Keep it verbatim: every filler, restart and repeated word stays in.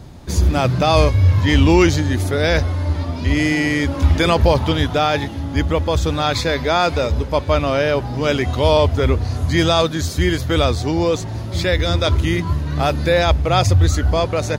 Esse Natal de luz e de fé, e tendo a oportunidade de proporcionar a chegada do Papai Noel no helicóptero, de ir lá os desfiles pelas ruas, chegando aqui até a praça principal para